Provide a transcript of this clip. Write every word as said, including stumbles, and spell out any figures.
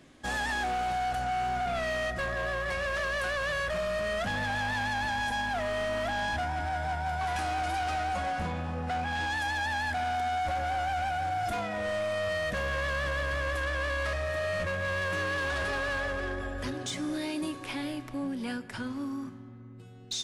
不了口，